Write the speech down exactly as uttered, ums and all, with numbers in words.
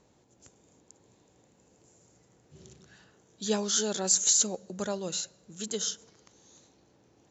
я уже раз все убралось видишь